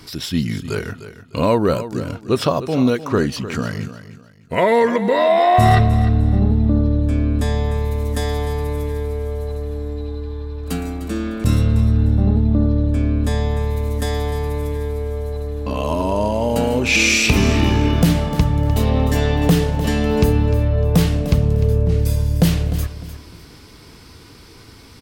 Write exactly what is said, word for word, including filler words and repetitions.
to see you there. All right, then. Let's hop on that crazy train. All aboard! Oh, shit.